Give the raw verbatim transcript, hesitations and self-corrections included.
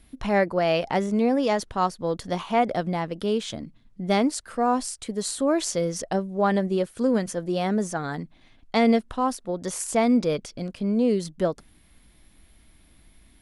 Paraguay as nearly as possible to the head of navigation, thence cross to the sources of one of the affluents of the Amazon, and if possible descend it in canoes built